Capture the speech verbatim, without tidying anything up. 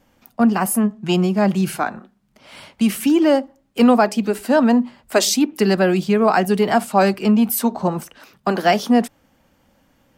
und lassen weniger liefern. Wie viele innovative Firmen verschiebt Delivery Hero also den Erfolg in die Zukunft und rechnet